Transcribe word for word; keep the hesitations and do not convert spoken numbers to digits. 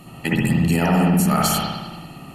in Gallium-Fast.